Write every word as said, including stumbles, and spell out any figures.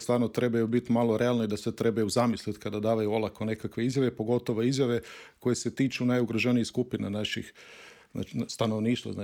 stvarno trebaju biti malo realni, da se trebaju zamisliti kada davaju olako nekakve izjave, pogotovo izjave koje se tiču najugroženijih skupina naših stanovništva.